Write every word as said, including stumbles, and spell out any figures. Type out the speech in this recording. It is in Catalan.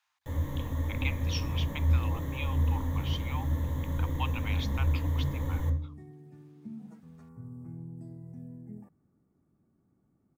Aquest és un aspecte de la biotorbació que pot haver estat subestimat.